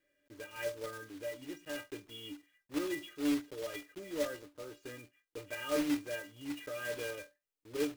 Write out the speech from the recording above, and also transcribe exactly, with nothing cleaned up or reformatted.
that I've learned is that you just have to be really true to like who you are as a person, the values that you try to live